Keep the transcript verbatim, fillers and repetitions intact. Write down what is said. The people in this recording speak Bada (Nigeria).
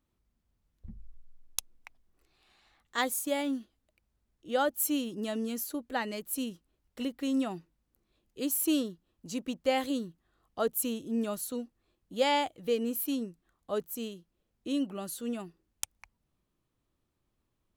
Asian yoti nyamie sou planète klikli nyon isi jupiteri oti nyon sou yè vénus oti nglon sou nyon.